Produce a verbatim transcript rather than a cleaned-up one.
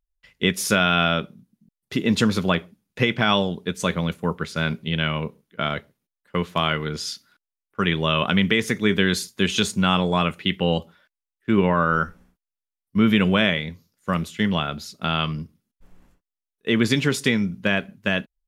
it's uh, in terms of like PayPal, it's like only four percent. You know, uh, Ko-Fi was pretty low. I mean, basically, there's there's just not a lot of people who are moving away from Streamlabs. Um, it was interesting that that